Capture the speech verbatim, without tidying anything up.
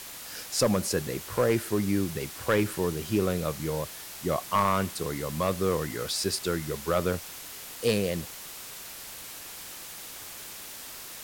Someone said they pray for you. They pray for the healing of your, your aunt or your mother or your sister, your brother. And